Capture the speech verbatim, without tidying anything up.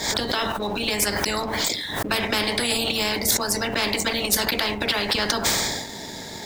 तो आप वो भी ले सकते हो, बट मैंने तो यही लिया है डिस्पोजेबल पैंटीज। मैंने लिसा के टाइम पर ट्राई किया था,